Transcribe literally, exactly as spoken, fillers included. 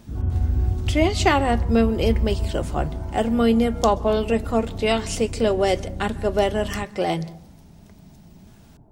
Tria siarad mewn i'r meicroffon er mwyn i'r bobl recordio allu clywed ar gyfer y rhaglen.